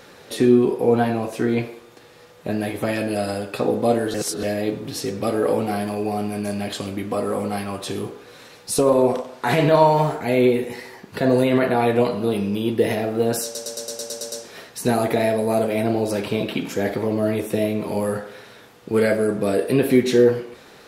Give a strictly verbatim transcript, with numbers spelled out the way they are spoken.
two oh nine oh three, and like if I had a couple butters, I would say butter oh nine oh one, and then the next one would be butter oh nine oh two. So I know I kind of lame right now. I don't really need to have this. It's not like I have a lot of animals. I can't keep track of them or anything or whatever. But in the future,